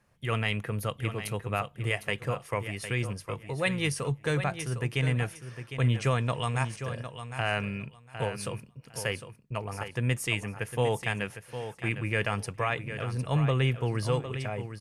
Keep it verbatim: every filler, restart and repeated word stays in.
your name comes up, people talk about the F A Cup for obvious reasons. But when you sort of go back to the beginning of when you joined, not long after, um, or sort of say not long after, mid-season, before kind of we, we go down to Brighton, it was an unbelievable result, which I